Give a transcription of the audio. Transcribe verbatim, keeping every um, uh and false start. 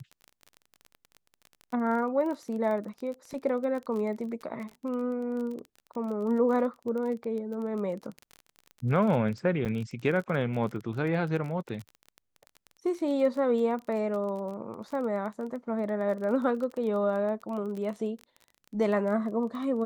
Ah, bueno, sí, la verdad es que yo sí creo que la comida típica es mm, como un lugar oscuro en el que yo no me meto. No, en serio, ni siquiera con el mote. ¿Tú sabías hacer mote? Sí, sí, yo sabía, pero, o sea, me da bastante flojera, la verdad, no es algo que yo haga como un día así, de la nada, como que, ay, voy